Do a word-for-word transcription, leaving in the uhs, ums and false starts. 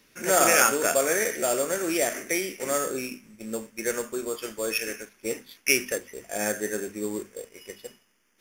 না মানে লালনের ওই একটাই ওনার ওই বিরানব্বই বছর বয়সের একটা স্কেচ স্কেচ আছে যেটা জ্যোতিবাবু এঁকেছেন